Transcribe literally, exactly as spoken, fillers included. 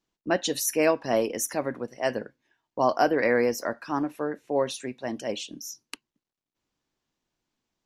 Much of Scale Pay is covered with heather, while other areas are conifer forestry plantations.